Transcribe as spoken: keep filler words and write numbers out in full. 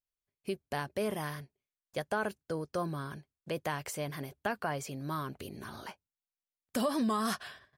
hyppää perään ja tarttuu Tomaan vetääkseen hänet takaisin maan pinnalle. Toma!